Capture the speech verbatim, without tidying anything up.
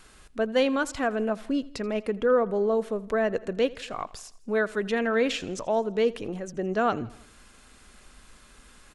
But they must have enough wheat to make a durable loaf of bread at the bake shops, where for generations all the baking has been done.